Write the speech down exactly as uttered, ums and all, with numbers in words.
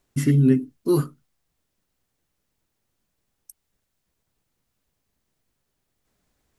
Decirle, "Uh,